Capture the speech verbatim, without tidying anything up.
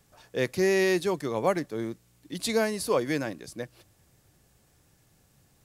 経営状況が悪いという一概にそうは言えないんですね。